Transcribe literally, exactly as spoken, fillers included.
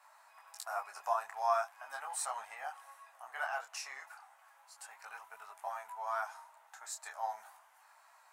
uh, with the bind wire. And then also on here, I'm going to add a tube. Let's take a little bit of the bind wire, twist it on